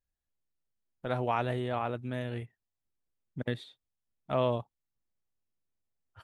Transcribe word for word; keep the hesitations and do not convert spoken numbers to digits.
يا لهوي عليا وعلى دماغي. ماشي. اه.